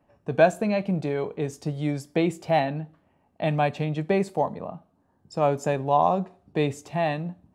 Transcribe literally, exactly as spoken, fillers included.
the best thing I can do is to use base ten and my change of base formula. So I would say log base ten